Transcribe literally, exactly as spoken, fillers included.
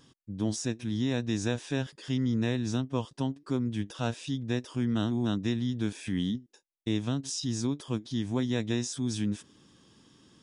dont sept liées à des affaires criminelles importantes comme du trafic d'êtres humains ou un délit de fuite, et vingt-six autres qui voyaguaient sous une